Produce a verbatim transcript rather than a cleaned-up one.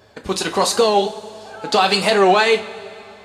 Puts it across goal. A diving header away.